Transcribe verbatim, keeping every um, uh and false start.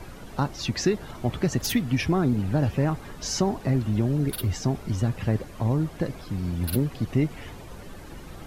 à succès. En tout cas, cette suite du chemin, il va la faire sans Elle de Jong et sans Isaac Red Holt qui vont quitter